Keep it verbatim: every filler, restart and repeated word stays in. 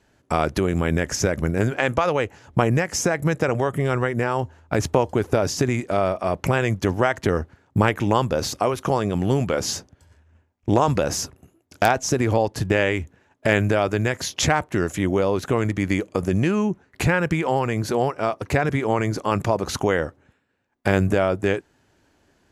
uh, doing my next segment. And, and by the way, my next segment that I'm working on right now, I spoke with uh, City uh, uh, Planning Director Mike Lumbus. I was calling him Lumbus. Lumbus at City Hall today. And uh, the next chapter, if you will, is going to be the uh, the new canopy awnings, uh, canopy awnings on Public Square. And uh, that